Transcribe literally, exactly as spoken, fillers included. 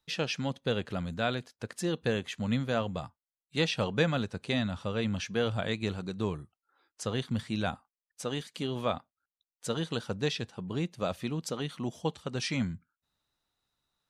שמות פרק למד, תקציר פרק שמונים וארבע. יש הרבה מה לתקן אחרי משבר העגל הגדול. צריך מחילה, צריך קרבה, צריך לחדש את הברית ואפילו צריך לוחות חדשים.